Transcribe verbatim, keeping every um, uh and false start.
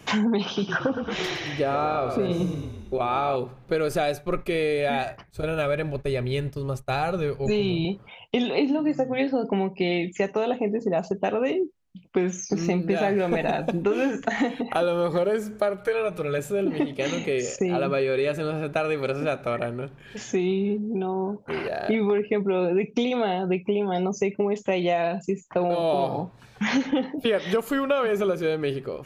México. Ya, o sea, sí. Wow. Pero, o sea, ¿es porque ah, suelen haber embotellamientos más tarde? ¿O sí. Es, es lo que está curioso, como que si a toda la gente se le hace tarde, pues se empieza ya. a aglomerar. Entonces... A lo mejor es parte de la naturaleza del mexicano que sí. a la mayoría se nos hace tarde y por eso se atora, ¿no? Sí, no. Ya. Y por ejemplo, de clima, de clima, no sé cómo está allá, si está un poco... Fíjate, yo fui una vez a la Ciudad de México.